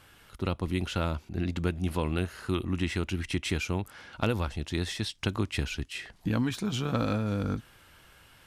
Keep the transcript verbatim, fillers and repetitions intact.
która powiększa liczbę dni wolnych. Ludzie się oczywiście cieszą, ale właśnie, czy jest się z czego cieszyć? Ja myślę, że